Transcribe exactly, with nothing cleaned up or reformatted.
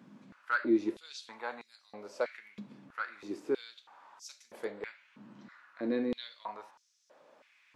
fret, use your first finger, and you know, on the second fret, use your third, second finger, and then you know, on the